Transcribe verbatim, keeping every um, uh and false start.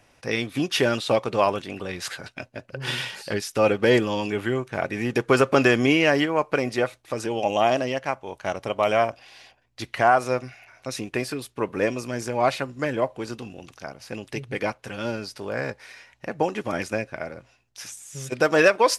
Tem vinte anos só que eu dou aula de inglês, cara. É uma história bem longa, viu, cara? E depois da pandemia, aí eu aprendi a fazer o online e acabou, cara. Trabalhar de casa, assim, tem seus problemas, mas eu acho a melhor coisa do mundo, cara. Você não tem que Uhum, pegar trânsito, é, é bom demais, né, cara? Você uhum. deve, deve gostar.